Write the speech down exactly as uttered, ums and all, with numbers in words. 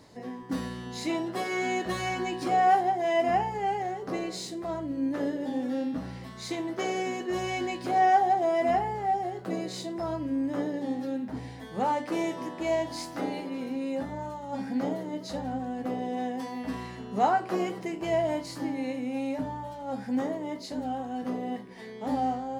Şimdi bin kere pişmanım, şimdi bin kere pişmanım. Vakit geçti ah ne çare, vakit geçti ah ne çare, ah.